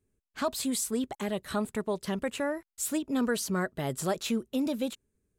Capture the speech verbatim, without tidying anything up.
helps you sleep at a comfortable temperature. Sleep Number smart beds let you individually